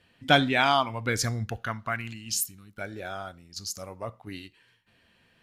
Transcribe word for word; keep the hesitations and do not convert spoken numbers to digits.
italiano, vabbè, siamo un po' campanilisti noi italiani su sta roba qui.